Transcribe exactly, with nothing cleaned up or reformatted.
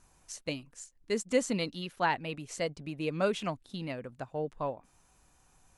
Sphinx. This dissonant E-flat may be said to be the emotional keynote of the whole poem.